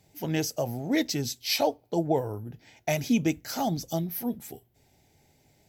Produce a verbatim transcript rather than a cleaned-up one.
deceitfulness of riches choke the word, and he becomes unfruitful.